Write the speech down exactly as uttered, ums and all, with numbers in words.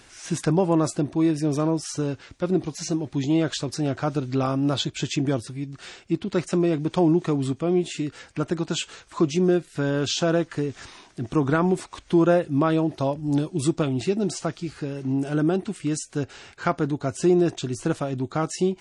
systemowo następuje związaną z pewnym procesem opóźnienia kształcenia kadr dla naszych przedsiębiorców. I, i tutaj chcemy jakby tą lukę uzupełnić, i dlatego też wchodzimy w szereg programów, które mają to uzupełnić. Jednym z takich elementów jest hub edukacyjny, czyli strefa edukacji,